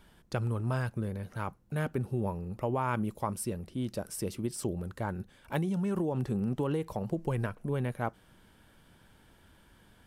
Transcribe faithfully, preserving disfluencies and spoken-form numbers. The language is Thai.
จำนวนมากเลยนะครับน่าเป็นห่วงเพราะว่ามีความเสี่ยงที่จะเสียชีวิตสูงเหมือนกันอันนี้ยังไม่รวมถึงตัวเลขของผู้ป่วยหนักด้วยนะครับ